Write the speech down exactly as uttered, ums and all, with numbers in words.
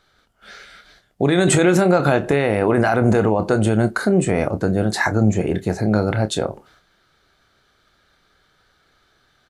우리는 죄를 생각할 때 우리 나름대로 어떤 죄는 큰 죄, 어떤 죄는 작은 죄 이렇게 생각을 하죠.